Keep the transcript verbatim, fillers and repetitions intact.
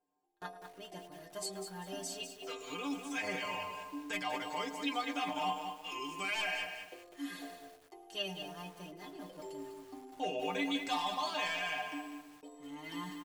あ、見たこれ私の彼氏。うるせえよ。てか俺こいつに負けたの？うぜえ。ケンが相手に何怒ってんの？俺に構え。えー、